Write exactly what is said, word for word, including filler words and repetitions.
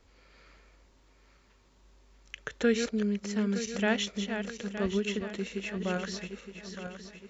кто снимет самый страшный кто получит тысячу баксов